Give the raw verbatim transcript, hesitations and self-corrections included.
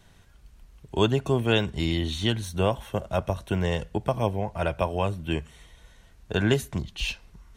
Oedekoven et Gielsdorf appartenaient auparavant à la paroisse de Lessenich.